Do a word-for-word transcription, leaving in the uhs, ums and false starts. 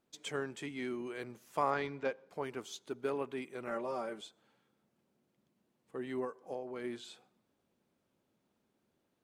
turn to you and find that point of stability in our lives, for you are always